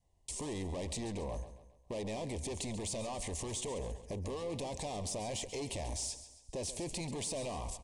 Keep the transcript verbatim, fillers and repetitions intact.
Free right to your door. Right now, get fifteen percent off your first order at burrow dot com slash A C A S T. That's fifteen percent off